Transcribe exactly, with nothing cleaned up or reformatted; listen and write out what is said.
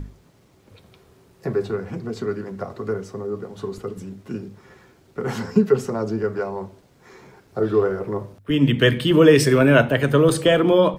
E invece, invece lo è diventato, adesso noi dobbiamo solo star zitti per i personaggi che abbiamo al governo. Quindi per chi volesse rimanere attaccato allo schermo,